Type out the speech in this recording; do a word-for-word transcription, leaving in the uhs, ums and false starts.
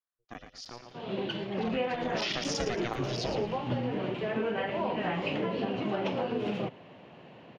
Alexandre, chasser la garnison.